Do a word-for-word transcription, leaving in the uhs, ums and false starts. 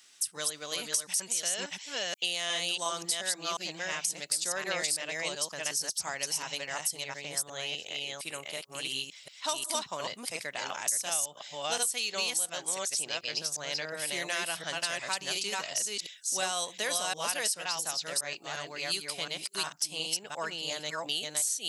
It's really, really expensive. And long term, you can have some extraordinary medical expenses as part of having pets in your family. And if you don't get the health component figured out. So let's say you don't live on sixteen acres of land, or if you're not a hunter, how do you do this? Well, there's a lot of resources out there right now where you can obtain organic meats